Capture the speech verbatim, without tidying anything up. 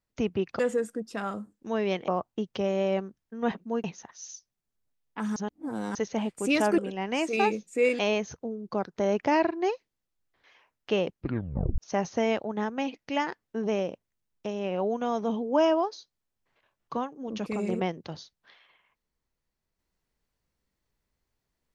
Típico. Los he escuchado. Muy bien. O- Y que no es muy esas. Ajá. No sé si has Sí, escuchado escu- milanesas. sí, sí. Es un corte de carne que se hace una mezcla de eh, uno o dos huevos con muchos Ok. condimentos.